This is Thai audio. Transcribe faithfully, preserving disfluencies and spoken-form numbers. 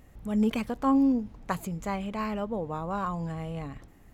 วันนี้แกก็ต้องตัดสินใจให้ได้แล้วบอกว่าว่าเอาไงอ่ะ